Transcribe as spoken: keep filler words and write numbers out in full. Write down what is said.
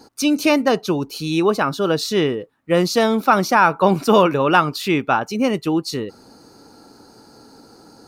今天的主题我想说的是人生放下工作流浪去吧。今天的主旨